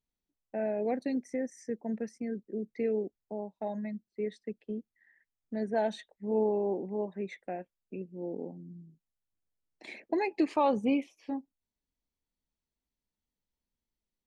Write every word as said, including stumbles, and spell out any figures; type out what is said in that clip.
Ah, agora estou indecisa se compro assim o, o teu ou realmente este aqui, mas acho que vou, vou arriscar e vou. Como é que tu fazes isso?